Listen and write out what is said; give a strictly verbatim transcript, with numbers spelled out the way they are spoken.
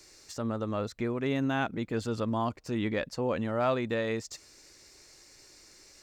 some of the most guilty in that, because as a marketer, you get taught in your early days to